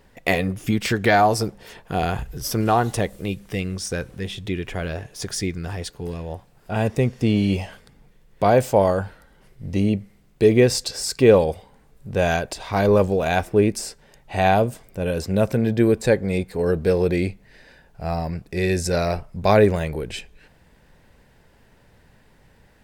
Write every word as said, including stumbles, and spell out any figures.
and future gals, and uh, some non-technique things that they should do to try to succeed in the high school level? I think the by far the biggest skill that high-level athletes have that has nothing to do with technique or ability um, is uh, body language.